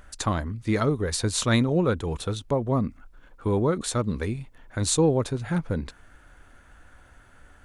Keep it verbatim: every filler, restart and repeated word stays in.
time the ogress had slain all her daughters but one, who awoke suddenly and saw what had happened.